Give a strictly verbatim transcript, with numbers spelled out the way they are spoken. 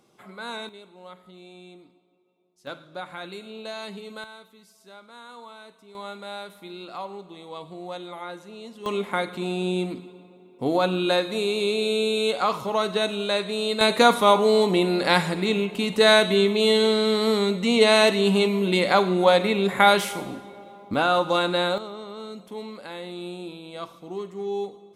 الرحمن الرحيم سبح لله ما في السماوات وما في الأرض وهو العزيز الحكيم هو الذي أخرج الذين كفروا من أهل الكتاب من ديارهم لأول الحشر ما ظننتم أن يخرجوا